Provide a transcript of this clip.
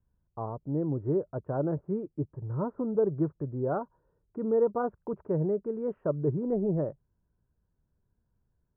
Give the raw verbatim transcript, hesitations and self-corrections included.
आपने मुझे अचानक ही इतना सुंदर गिफ्ट दिया कि मेरे पास कुछ कहने के लिए शब्द ही नहीं है।